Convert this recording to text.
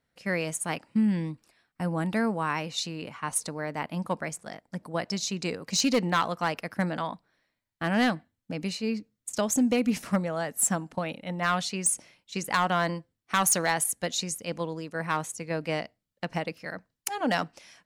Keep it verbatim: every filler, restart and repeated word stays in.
curious, like, hmm, I wonder why she has to wear that ankle bracelet. Like, what did she do? Because she did not look like a criminal. I don't know. Maybe she stole some baby formula at some point, and now she's she's out on house arrest, but she's able to leave her house to go get a pedicure. I don't know.